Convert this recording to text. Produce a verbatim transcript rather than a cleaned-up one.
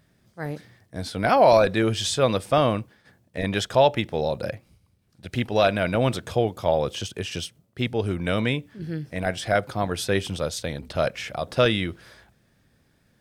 Right. And so now all I do is just sit on the phone and just call people all day. The people I know. No one's a cold call. It's just it's just people who know me, mm-hmm. and I just have conversations. I stay in touch. I'll tell you,